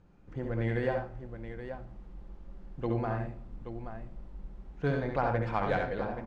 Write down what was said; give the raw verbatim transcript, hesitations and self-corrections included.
พิมพ์วันนี้หรือยังพิมพ์วันนี้หรือยังรู้ไหมรู้ไหมเรื่องนั้นกลายเป็นข่าวใหญ่ไปแล้ว